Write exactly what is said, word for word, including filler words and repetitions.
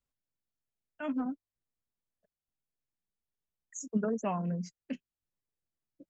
Aham. Isso com dois homens.